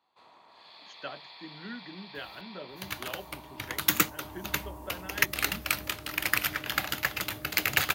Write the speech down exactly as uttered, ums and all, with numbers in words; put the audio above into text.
Statt den Lügen der anderen Glauben zu schenken, erfinde doch deine eigenen.